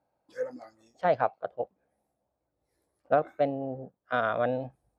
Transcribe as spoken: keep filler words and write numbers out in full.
ใช้ลำรางนี้ใช่ครับกระทบแล้วเป็นอ่ามัน